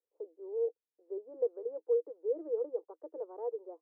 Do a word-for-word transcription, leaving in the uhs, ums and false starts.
ஐயோ, வெயில்ல வெளியே போயிட்டு வேர்வையோட என் பக்கத்துல வராதீங்க.